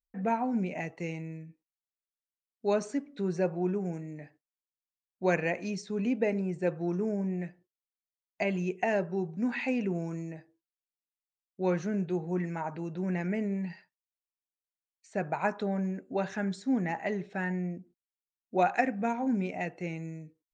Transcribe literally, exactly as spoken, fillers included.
أربعمائة. وسبط زبولون، والرئيس لبني زبولون اليآب بن حيلون، وجنده المعدودون منه سبعة وخمسون ألفا وأربعمائة.